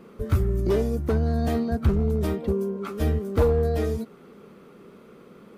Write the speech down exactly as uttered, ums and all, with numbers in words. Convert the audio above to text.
yang telah ku curi.